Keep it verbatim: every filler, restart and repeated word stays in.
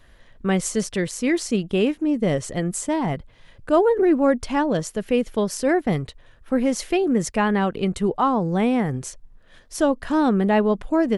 My sister Circe gave me this and said, 'Go and reward Talus the faithful servant, for his fame is gone out into all lands. So come, and I will pour this